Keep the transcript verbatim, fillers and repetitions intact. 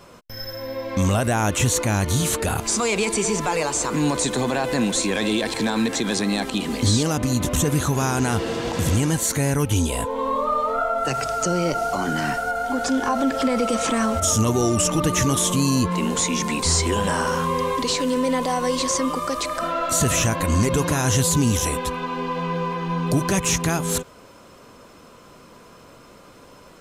Mladá česká dívka svoje věci si zbalila sama. Moc si toho brát nemusí, raději ať k nám nepřiveze nějaký hmyz. Měla být převychována v německé rodině. Tak to je ona. Guten Abend, gnädige Frau. S novou skutečností. Ty musíš být silná. Když oni mi nadávají, že jsem kukačka. Se však nedokáže smířit. Kukačka v